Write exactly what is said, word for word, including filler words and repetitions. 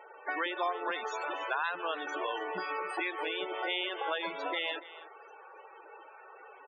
Great long race, I'm running slow. Can't maintain place, can't